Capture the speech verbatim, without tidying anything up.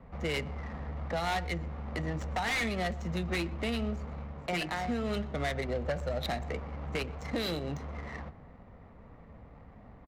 did. God is, is inspiring us to do great things. Stay and tuned I, for my videos. That's what I was trying to say. Stay tuned.